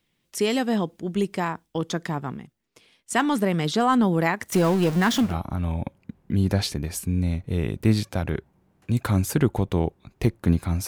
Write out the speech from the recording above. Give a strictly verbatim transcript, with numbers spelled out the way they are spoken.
cieľového publika očakávame. Samozrejme, želanou reakciou je v našom... あの見出してですね、えー、デジタルに関すること、テックに関す